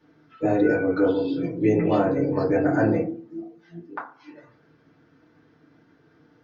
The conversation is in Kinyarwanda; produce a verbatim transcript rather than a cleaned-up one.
bari abagabo b'intwari magana ane